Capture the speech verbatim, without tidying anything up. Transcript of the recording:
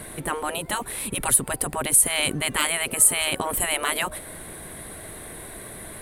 y tan bonito, y por supuesto por ese detalle de que ese once de mayo